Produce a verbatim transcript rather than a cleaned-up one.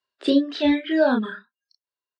今天热吗？